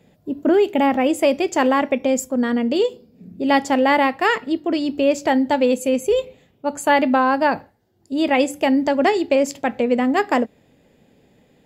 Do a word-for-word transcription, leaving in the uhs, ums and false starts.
ఇప్పుడు ఇక్కడ రైస్ అయితే చల్లారి పెట్టేసుకున్నానండి. ఇలా చల్లారాక ఇప్పుడు ఈ పేస్ట్ అంతా వేసేసి ఒకసారి బాగా ఈ రైస్కి అంతా కూడా ఈ పేస్ట్ పట్టే విధంగా కలుపు